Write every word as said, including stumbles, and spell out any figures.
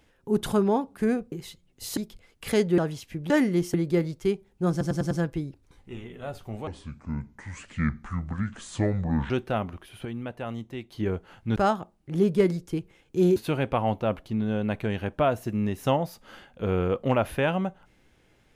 autrement que créer de services publics, laisser l'égalité dans un, dans un pays. Et là, ce qu'on voit, c'est que tout ce qui est public semble jetable, que ce soit une maternité qui euh, ne par l'égalité et serait pas rentable, qui ne, n'accueillerait pas assez de naissances, euh, on la ferme.